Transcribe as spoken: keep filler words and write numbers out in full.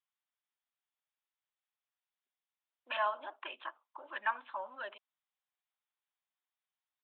Béo nhất thì chắc cũng phải năm sáu người thì